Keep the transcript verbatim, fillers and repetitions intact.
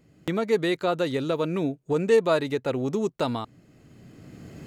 ನಿಮಗೆ ಬೇಕಾದ ಎಲ್ಲವನ್ನೂ ಒಂದೇ ಬಾರಿಗೆ ತರುವುದು ಉತ್ತಮ.